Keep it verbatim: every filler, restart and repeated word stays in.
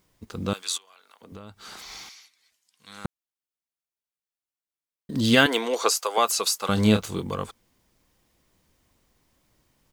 да, визуального, да. Я не мог оставаться в стороне от выборов.